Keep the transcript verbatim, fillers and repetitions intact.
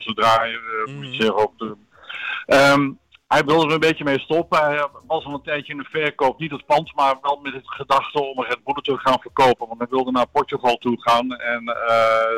zodra je uh, mm. moet zeggen op de... Um, hij wilde er een beetje mee stoppen. Hij was al een tijdje in de verkoop, niet het pand, maar wel met het gedachte om Red Bull te gaan verkopen. Want hij wilde naar Portugal toe gaan en uh,